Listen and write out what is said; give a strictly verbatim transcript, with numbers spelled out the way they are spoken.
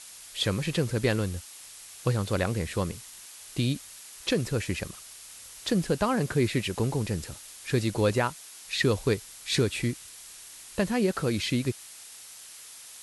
什么是政策辩论呢？我想做两点说明。第一，政策是什么？政策当然可以是指公共政策，涉及国家、社会、社区，但它也可以是一个